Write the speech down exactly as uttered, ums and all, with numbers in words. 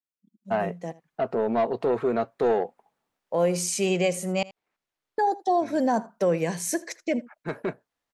はい。あと、まあ、お豆腐、納豆。美味しいですね。お豆腐、納豆安くて